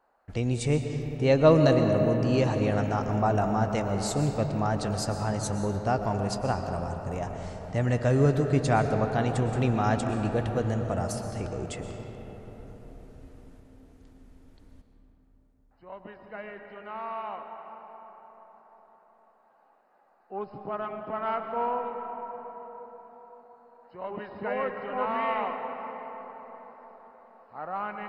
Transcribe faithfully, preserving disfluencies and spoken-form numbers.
પાર્ટીની છે તે અગાઉ નરેન્દ્ર મોદીએ હરિયાણાના અંબાલામાં તેમજ સોનીપતમાં જનસભાને સંબોધતા કોંગ્રેસ પર આક્રમણ કર્યા. તેમણે કહ્યું હતું કે ચાર તબક્કાની ચૂંટણીમાં જ ઇન્ડી ગઠબંધન પરાસ્ત થઈ ગયું છે. चौबीस का ये चुनाव उस परंपरा को चौबीस का ये चुनाव हराने